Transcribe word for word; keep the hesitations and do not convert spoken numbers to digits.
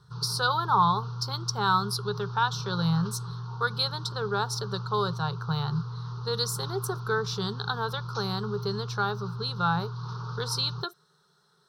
So in all, ten towns with their pasture lands were given to the rest of the Kohathite clan. The descendants of Gershon, another clan within the tribe of Levi, received the